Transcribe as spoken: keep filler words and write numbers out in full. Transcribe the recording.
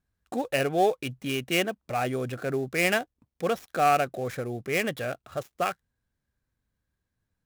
Cuervo इत्येतेन प्रायोजकरूपेण, पुरस्कारकोषरूपेण च हस्ताक्षरितम्।